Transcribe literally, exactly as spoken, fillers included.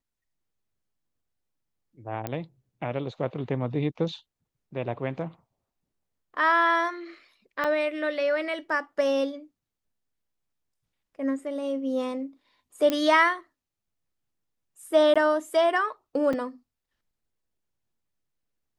Dale. Ahora los cuatro últimos dígitos de la cuenta. Ah, a ver, lo leo en el papel, que no se lee bien. Sería cero cero uno.